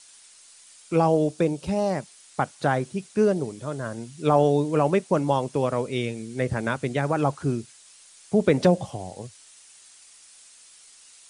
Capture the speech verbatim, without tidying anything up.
เราเป็นแค่ปัจจัยที่เกื้อหนุนเท่านั้นเราเราไม่ควรมองตัวเราเองในฐานะเป็นญาติว่าเราคือผู้เป็นเจ้าของ